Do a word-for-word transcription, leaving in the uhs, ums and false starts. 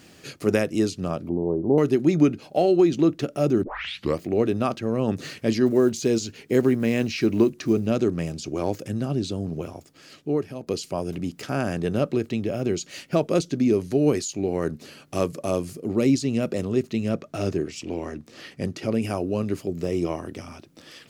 for that is not glory. Lord, that we would always look to other stuff, Lord, and not to our own. As your word says, every man should look to another man's wealth and not his own wealth. Lord, help us, Father, to be kind and uplifting to others. Help us to be a voice, Lord, of, of raising up and lifting up others, Lord, and telling how wonderful they are, God.